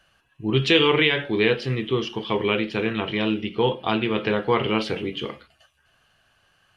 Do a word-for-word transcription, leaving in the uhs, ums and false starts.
Gurutze Gorriak kudeatzen ditu Eusko Jaurlaritzaren larrialdiko aldi baterako harrera zerbitzuak.